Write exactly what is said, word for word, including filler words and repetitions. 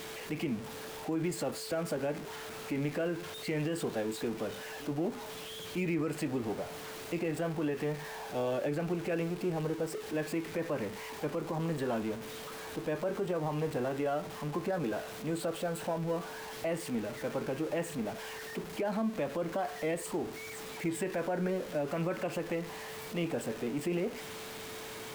लेकिन कोई भी सब्सटेंस अगर केमिकल चेंजेस होता है उसके ऊपर तो वो इरिवर्सिबल होगा। एक एग्जांपल लेते हैं, एग्जांपल क्या लेंगे कि हमारे पास लेट्स से एक पेपर है, पेपर को हमने जला दिया, तो पेपर को जब हमने जला दिया हमको क्या मिला, न्यू सब्सटेंस फॉर्म हुआ, एस मिला, पेपर का जो एस मिला। तो क्या हम पेपर का एस को फिर से पेपर में कन्वर्ट कर सकते हैं? नहीं कर सकते। इसीलिए